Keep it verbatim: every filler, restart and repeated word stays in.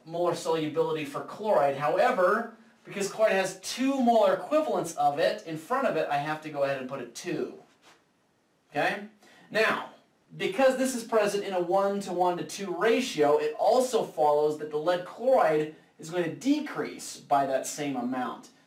molar solubility for chloride. However, because chloride has two molar equivalents of it in front of it, I have to go ahead and put a two. Okay? Now, because this is present in a one to one to two ratio, it also follows that the lead chloride is going to decrease by that same amount.